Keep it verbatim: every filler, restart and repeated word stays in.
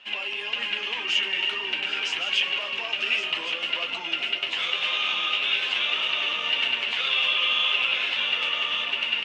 Поел белушью икру, значит попал ты в город Баку.